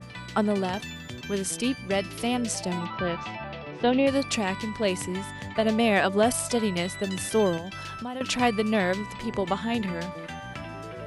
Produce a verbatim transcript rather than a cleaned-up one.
On the left were the steep red sandstone cliffs, so near the track in places that a mare of less steadiness than the sorrel might have tried the nerve of the people behind her.